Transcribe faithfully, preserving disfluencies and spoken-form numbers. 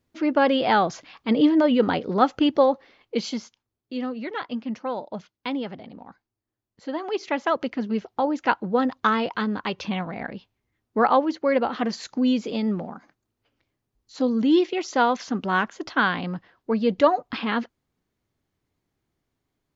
everybody else. And even though you might love people, it's just, you know, you're not in control of any of it anymore. So then we stress out because we've always got one eye on the itinerary. We're always worried about how to squeeze in more. So leave yourself some blocks of time where you don't have